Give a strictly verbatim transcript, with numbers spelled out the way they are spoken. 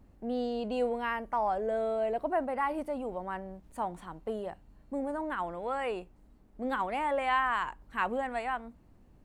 มีดีลงานต่อเลยแล้วก็เป็นไปได้ที่จะอยู่ประมาณ สองถึงสาม ปีอ่ะมึงไม่ต้องเหงานะเว้ยมึงเหงาแน่เลยอ่ะหาเพื่อนไว้ยัง